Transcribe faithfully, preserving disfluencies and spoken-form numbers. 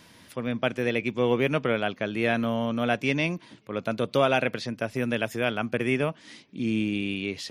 formen parte del equipo de gobierno, pero la alcaldía no, no la tienen, por lo tanto toda la representación de la ciudad la han perdido y